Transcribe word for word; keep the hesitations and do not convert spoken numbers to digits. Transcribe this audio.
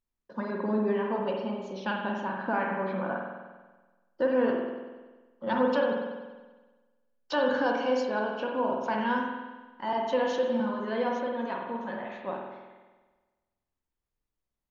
同一个公寓，然后每天一起上课下课啊，然后什么的，就是然后正正课开学了之后，反正哎这个事情我觉得要分成两部分来说。